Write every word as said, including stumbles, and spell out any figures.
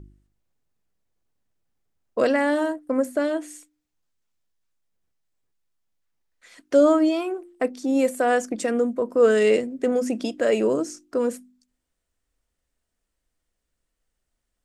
Hola, ¿cómo estás? ¿Todo bien? Aquí estaba escuchando un poco de, de musiquita y vos, ¿cómo es?